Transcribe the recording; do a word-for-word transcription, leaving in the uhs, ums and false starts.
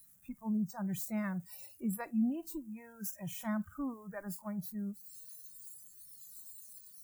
people need to understand is that you need to use a shampoo that is going to